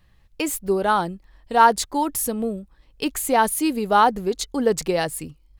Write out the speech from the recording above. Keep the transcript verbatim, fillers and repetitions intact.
ਇਸ ਦੌਰਾਨ ਰਾਜਕੋਟ ਸਮੂਹ ਇੱਕ ਸਿਆਸੀ ਵਿਵਾਦ ਵਿੱਚ ਉਲਝ ਗਿਆ ਸੀ।